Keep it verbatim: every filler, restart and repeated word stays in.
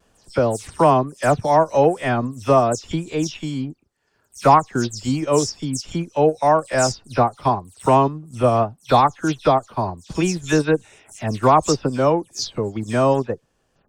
spelled from, F R O M, the, T H E, doctors, D O C T O R S dot com, from the doctors dot com. Please visit and drop us a note so we know that